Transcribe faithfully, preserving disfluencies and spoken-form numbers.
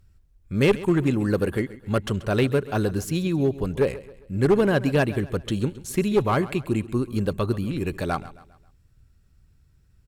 மேற்குழுவில் உள்ளவர்கள் மற்றும் தலைவர் அல்லது சிஇஓ போன்ற நிறுவன அதிகாரிகள் பற்றியும் சிறிய வாழ்க்கைக் குறிப்பு இந்த பகுதியில் இருக்கலாம்.